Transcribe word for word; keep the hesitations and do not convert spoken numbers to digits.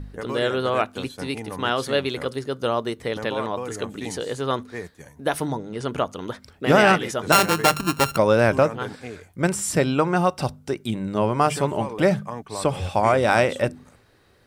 Men det har vært litt viktig for meg også, jeg vil ikke at vi skal dra dit helt heller nå, at det skal bli så, jeg ser sånn, det er for mange som prater om det. Men ja, ja, jeg, liksom. Nei, det, det er ikke det skal i det hele tatt. Men selv om jeg har tatt det inn over meg sånn ordentlig, så har jeg et